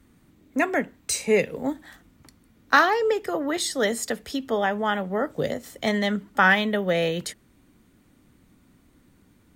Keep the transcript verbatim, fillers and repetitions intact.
Number two, I make a wish list of people I want to work with and then find a way to